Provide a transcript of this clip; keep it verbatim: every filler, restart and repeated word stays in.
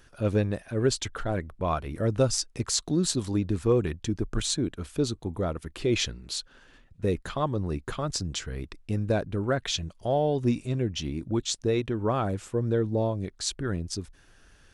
of an aristocratic body are thus exclusively devoted to the pursuit of physical gratifications. They commonly concentrate in that direction all the energy which they derive from their long experience of